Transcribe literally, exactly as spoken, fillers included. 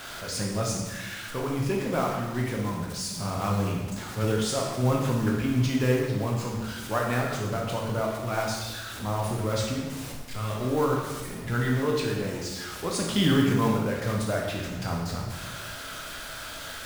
that same lesson. But when you think about Eureka moments, uh, Eileen, whether it's one from your P and G days, one from right now, because we're about to talk about last mile food rescue, uh, or during your military days, what's the key Eureka moment that comes back to you from time to time?